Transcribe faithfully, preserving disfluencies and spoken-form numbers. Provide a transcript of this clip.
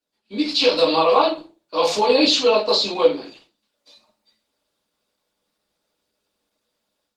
Mi keččiɣ d amerɣan, ɣef waya i swiɣ aṭas n waman.